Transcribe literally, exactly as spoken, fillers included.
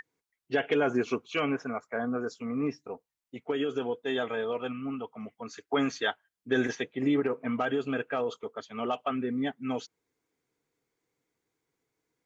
ya que las disrupciones en las cadenas de suministro y cuellos de botella alrededor del mundo como consecuencia del desequilibrio en varios mercados que ocasionó la pandemia nos